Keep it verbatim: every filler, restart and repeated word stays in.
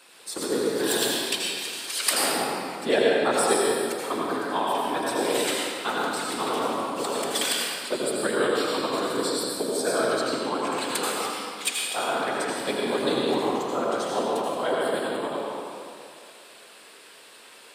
Yeah, that's it. I'm half mental and I'm blind. So that's pretty much how much of this is full set. I just keep my mind to that. Uh, negative thinking when you want, uh, just one way of thinking.